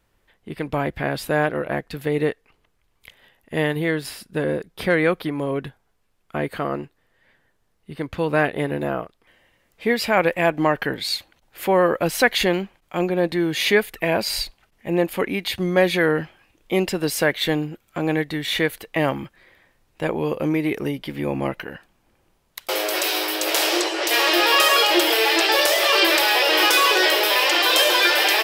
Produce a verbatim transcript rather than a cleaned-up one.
You can bypass that or activate it. And here's the karaoke mode icon. You can pull that in and out. Here's how to add markers. For a section, I'm going to do Shift S, and then for each measure into the section, I'm going to do Shift M. That will immediately give you a marker.